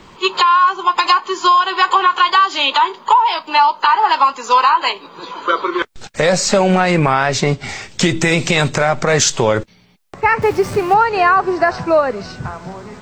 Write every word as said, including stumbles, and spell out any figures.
de casa, vai pegar a tesoura e vai correr atrás da gente. A gente correu, que não é otário, vai levar uma tesoura além. Foi a primeira... Essa é uma imagem que tem que entrar para a história. Carta de Simone Alves das Flores.